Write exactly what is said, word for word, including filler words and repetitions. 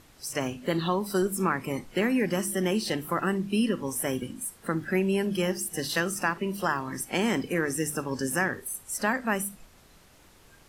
Stay, then Whole Foods Market. They're your destination for unbeatable savings. From premium gifts to show-stopping flowers and irresistible desserts. Start by...